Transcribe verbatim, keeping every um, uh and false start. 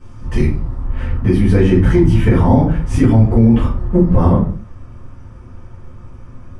Des usagers très différents s'y rencontrent ou pas.